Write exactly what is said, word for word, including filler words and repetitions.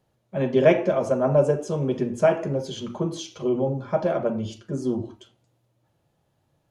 Eine direkte Auseinandersetzung mit den zeitgenössischen Kunstströmungen hat er aber nicht gesucht.